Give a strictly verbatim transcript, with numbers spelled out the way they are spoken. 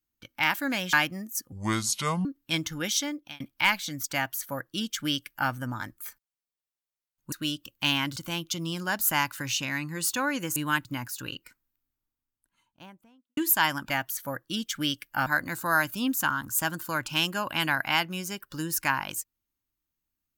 affirmation, guidance, wisdom, intuition, and action steps for each week of the month. This week, and to thank Janine Lebsack for sharing her story this we want next week. And thank you, Silent Steps, for each week, a partner for our theme song, Seventh Floor Tango, and our ad music, Blue Skies.